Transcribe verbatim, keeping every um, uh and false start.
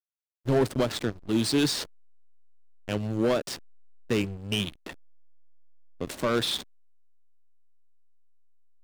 Northwestern loses and what they need. But first,